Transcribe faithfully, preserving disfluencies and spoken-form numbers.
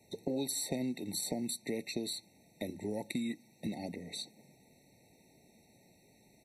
all sand in some stretches and rocky in others.